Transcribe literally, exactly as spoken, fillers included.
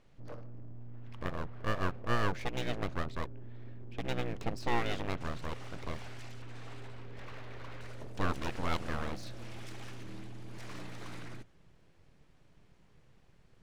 Uh-oh, uh-oh, uh-oh, shouldn't have used my flashlight. Shouldn't even consider using my flashlight. Okay. Don't make loud noise.